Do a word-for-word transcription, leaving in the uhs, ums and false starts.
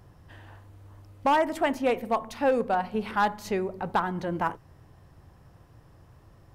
By the twenty-eighth of October, he had to abandon that.